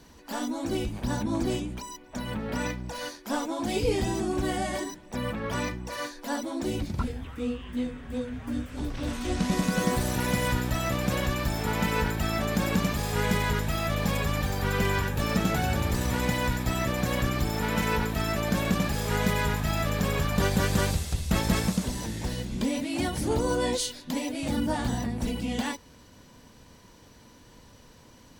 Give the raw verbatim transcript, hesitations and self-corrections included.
I'm only, I'm only, I'm only human. I'm only you, you, you, you, you, Maybe I'm foolish, maybe I'm blind, thinking I